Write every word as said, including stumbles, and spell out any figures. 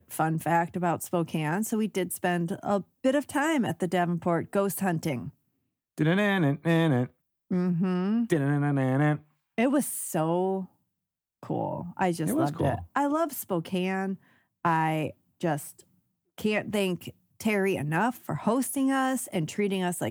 fun fact about Spokane. So we did spend a bit of time at the Davenport ghost hunting. Mm-hmm. It was so cool. I just loved cool. it. I love Spokane. I just can't thank Terry enough for hosting us and treating us like